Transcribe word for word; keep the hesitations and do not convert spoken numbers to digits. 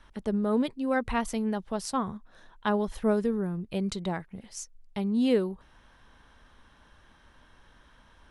At the moment you are passing the Poisson, I will throw the room into darkness, and you